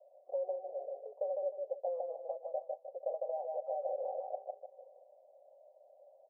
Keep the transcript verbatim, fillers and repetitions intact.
psykologista ja trauman podcast, psykologiaa ja kaikenlaista.